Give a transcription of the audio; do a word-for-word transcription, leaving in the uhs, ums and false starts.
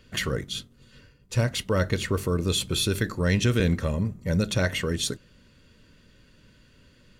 tax rates. Tax brackets refer to the specific range of income and the tax rates that